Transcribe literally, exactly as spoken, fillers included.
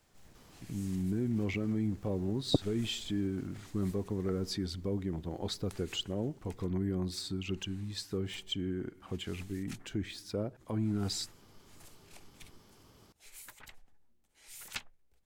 My możemy im pomóc wejść w głęboką relację z Bogiem, tą ostateczną, pokonując rzeczywistość chociażby jej czyśćca. Oni nas